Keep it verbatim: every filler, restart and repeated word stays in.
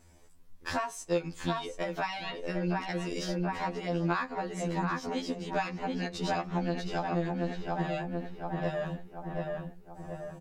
krass irgendwie, krass, äh, weil, äh, weil, also ich äh, kannte ja die Marke, weil sie kannte ich nicht und die beiden hatten natürlich auch, haben natürlich auch eine, haben natürlich auch eine, äh, äh,